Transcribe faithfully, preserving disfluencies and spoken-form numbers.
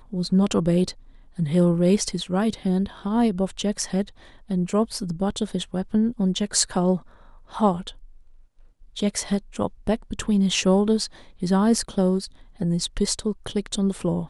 was not obeyed, and Hill raised his right hand high above Jack's head and dropped the butt of his weapon on Jack's skull, hard. Jack's head dropped back between his shoulders, his eyes closed, and his pistol clicked on the floor.